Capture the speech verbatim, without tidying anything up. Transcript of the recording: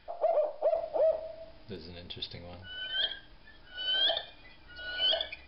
This is an interesting one.